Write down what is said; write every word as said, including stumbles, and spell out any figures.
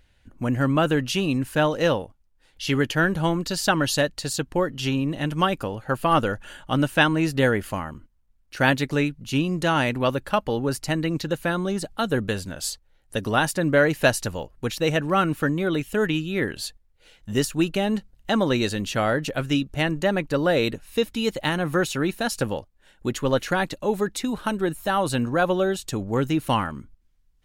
When her mother Jean fell ill, she returned home to Somerset to support Jean and Michael, her father, on the family's dairy farm. Tragically, Jean died while the couple was tending to the family's other business, the Glastonbury Festival, which they had run for nearly thirty years. This weekend, Emily is in charge of the pandemic-delayed fiftieth Anniversary Festival, which will attract over two hundred thousand revelers to Worthy Farm.